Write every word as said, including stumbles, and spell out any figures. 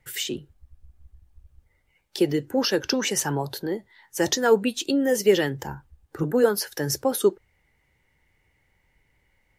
wsi. Kiedy Puszek czuł się samotny, zaczynał bić inne zwierzęta, próbując w ten sposób